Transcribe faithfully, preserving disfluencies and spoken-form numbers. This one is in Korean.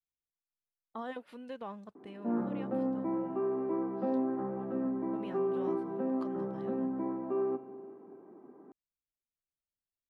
아예 군대도 안 갔대요. 허리 아프다고. 몸이 안 좋아서 못 갔나 봐요.